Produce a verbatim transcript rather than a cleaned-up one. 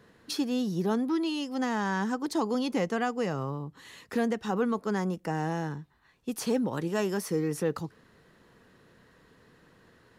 확실히 이런 분위기구나 하고 적응이 되더라고요. 그런데 밥을 먹고 나니까 이 제 머리가 이거 슬슬 걱